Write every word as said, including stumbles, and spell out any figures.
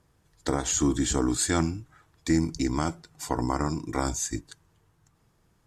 Tras su disolución, Tim y Matt formaron Rancid.